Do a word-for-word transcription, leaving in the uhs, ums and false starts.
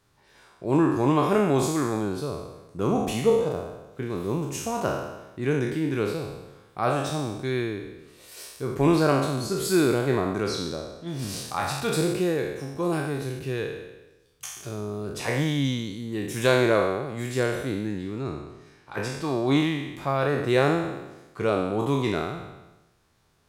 오늘 보는 하는 모습을 보면서 너무 비겁하다. 그리고 너무 추하다. 이런 느낌이 들어서 아주 참 그 보는 사람 참 씁쓸하게 만들었습니다. 아직도 저렇게 굳건하게 저렇게 어, 자기의 주장이라고 유지할 수 있는 이유는 아직도 오일팔에 대한 그런 모독이나